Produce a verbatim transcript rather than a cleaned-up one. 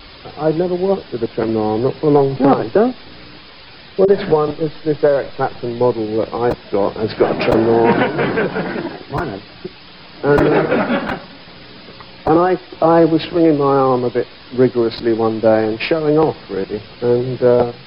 I've never worked with a tremolo arm, not for a long time. No, don't. Well, this one, this, this Eric Clapton model that I've got has got a tremolo arm. Mine has. And, uh, and I, I was swinging my arm a bit rigorously one day and showing off, really. And uh,